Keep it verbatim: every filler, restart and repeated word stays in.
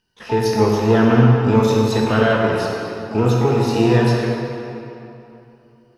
que los llaman los inseparables, los policías